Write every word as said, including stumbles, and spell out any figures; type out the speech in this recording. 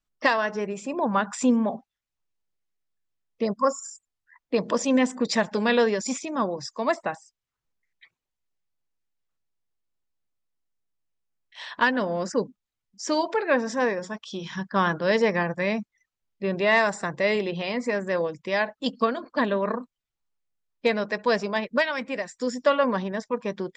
Caballerísimo Máximo, tiempos, tiempos sin escuchar tu melodiosísima voz. ¿Cómo estás? Ah, no, su, súper, gracias a Dios, aquí, acabando de llegar de, de un día de bastante diligencias, de voltear y con un calor que no te puedes imaginar. Bueno, mentiras, tú sí te lo imaginas porque tú